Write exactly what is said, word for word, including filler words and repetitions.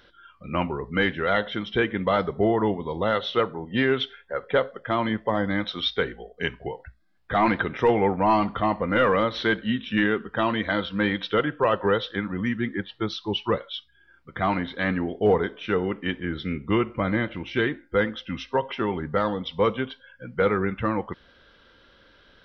A number of major actions taken by the board over the last several years have kept the county finances stable, end quote. County Controller Ron Campanera said each year the county has made steady progress in relieving its fiscal stress. The county's annual audit showed it is in good financial shape thanks to structurally balanced budgets and better internal control.